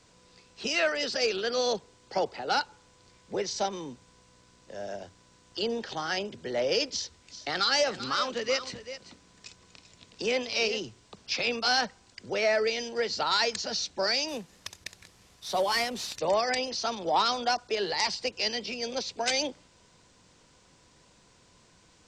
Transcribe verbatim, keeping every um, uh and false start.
Here is a little propeller with some uh, inclined blades, and I have mounted it in a chamber wherein resides a spring. So I am storing some wound-up elastic energy in the spring.